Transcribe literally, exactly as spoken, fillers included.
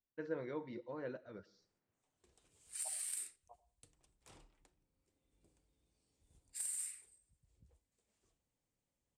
لازم اجاوب يا اه يا لا بس.